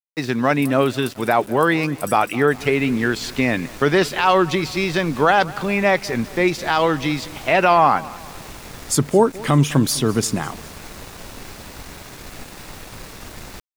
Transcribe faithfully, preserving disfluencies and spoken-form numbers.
and runny noses without worrying about irritating your skin. For this allergy season, grab Kleenex and face allergies head on. Support comes from ServiceNow.